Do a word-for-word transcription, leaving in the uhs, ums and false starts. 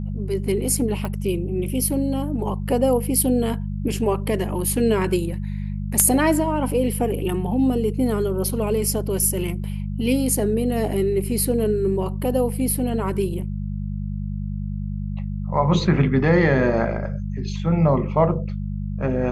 بتنقسم لحاجتين، ان في سنة مؤكدة وفي سنة مش مؤكدة او سنة عادية. بس انا عايزة اعرف ايه الفرق لما هما الاتنين عن الرسول عليه الصلاة والسلام، ليه سمينا ان في سنن مؤكدة وفي سنن عادية؟ هو بص في البداية السنة والفرض آه،